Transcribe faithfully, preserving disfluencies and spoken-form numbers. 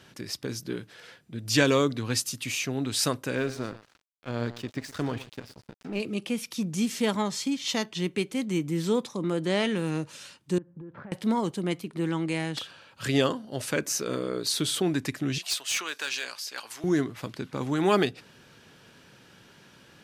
Cette espèce de, de dialogue, de restitution, de synthèse euh, qui est extrêmement efficace. En fait. Mais, mais qu'est-ce qui différencie ChatGPT des, des autres modèles de, de traitement automatique de langage ? Rien, en fait. Euh, ce sont des technologies qui sont sur étagère. C'est-à-dire vous, et, enfin peut-être pas vous et moi, mais